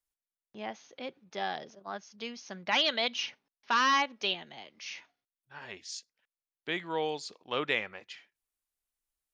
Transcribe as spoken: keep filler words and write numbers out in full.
Yes, it does. And let's do some damage. Five damage. Nice. Big rolls, low damage.